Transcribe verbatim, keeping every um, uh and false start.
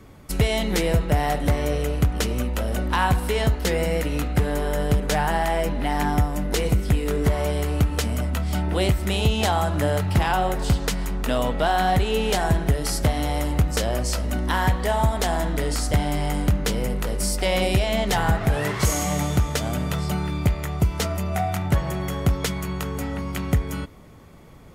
It's been real bad lately, but I feel pretty good right now with you laying with me on the couch. Nobody understands us, and I don't understand it. Let's stay in our pajamas.